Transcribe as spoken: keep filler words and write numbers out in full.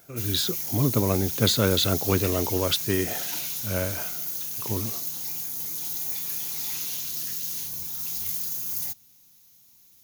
Siis omalla tavallaan niin tässä ajassa koetellaan kovasti ää, kun